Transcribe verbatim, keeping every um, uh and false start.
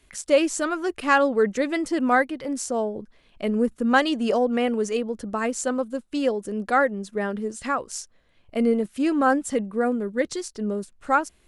Next day some of the cattle were driven to market and sold, and with the money the old man was able to buy some of the fields and gardens round his house, and in a few months had grown the richest and most prosperous.